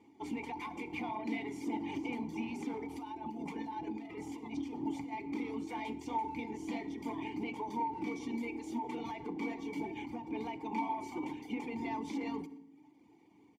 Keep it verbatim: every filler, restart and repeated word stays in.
Nigga, I could call medicine. M D certified, I move a lot of medicine. These triple stack pills, I ain't talking exaggerate. Nigga, whole push a nigga smoking like a brethren. Rapping like a monster, giving out shells.